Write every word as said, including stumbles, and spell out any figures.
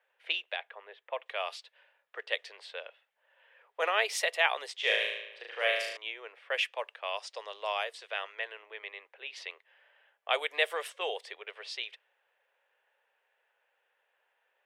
feedback on this podcast, Protect and Serve. When I set out on this journey to create a new and fresh podcast on the lives of our men and women in policing, I would never have thought it would have received